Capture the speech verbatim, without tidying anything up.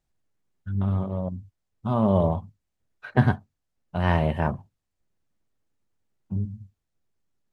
เออเออได้ครับอืม